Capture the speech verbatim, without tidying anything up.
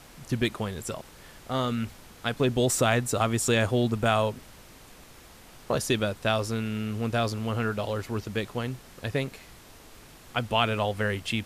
to Bitcoin itself. Um, I play both sides. Obviously, I hold about, well, I say about one thousand one hundred dollars worth of Bitcoin, I think. I bought it all very cheap